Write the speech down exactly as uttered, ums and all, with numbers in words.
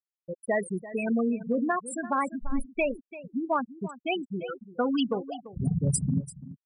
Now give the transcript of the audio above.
It says his family would not survive if he stayed. He wants to stay here the legal way.